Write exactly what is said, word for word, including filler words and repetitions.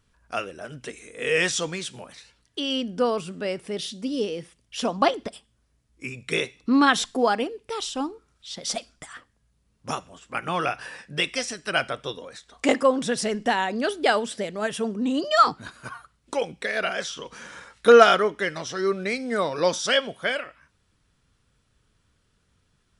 Adelante, eso mismo es. Y dos veces diez son veinte. ¿Y qué? Más cuarenta son sesenta. Vamos, Manola, ¿de qué se trata todo esto? Que con sesenta años ya usted no es un niño. ¿Con qué era eso? Claro que no soy un niño, lo sé, mujer.